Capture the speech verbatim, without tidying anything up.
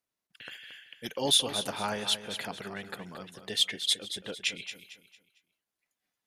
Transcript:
It also had the highest per capita income of the districts of the duchy.